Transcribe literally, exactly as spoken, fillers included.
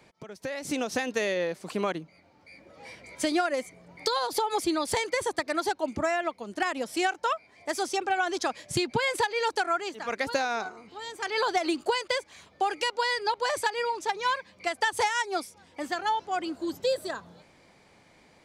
Pero usted es inocente, Fujimori. Señores, todos somos inocentes hasta que no se compruebe lo contrario, ¿cierto? Eso siempre lo han dicho. Si pueden salir los terroristas, ¿y por qué está... pueden, pueden salir los delincuentes, ¿por qué pueden, no puede salir un señor que está hace años encerrado por injusticia?